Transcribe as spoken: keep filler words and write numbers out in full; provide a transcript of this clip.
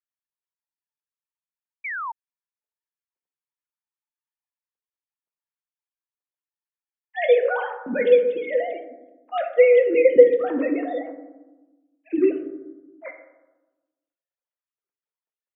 बड़ी अच्छी है और फिर मेरे दिल को अंदर गया है।